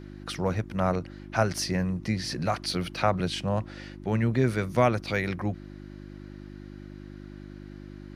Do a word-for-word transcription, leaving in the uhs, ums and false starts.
Rohypnol, Halcion, these lots of tablets, you know. But when you give a volatile group